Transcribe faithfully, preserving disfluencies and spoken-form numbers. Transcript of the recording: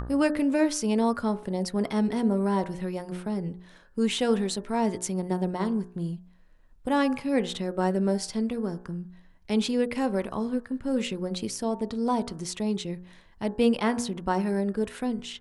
We were conversing in all confidence when M M arrived with her young friend, who showed her surprise at seeing another man with me. But I encouraged her by the most tender welcome, and she recovered all her composure when she saw the delight of the stranger at being answered by her in good French.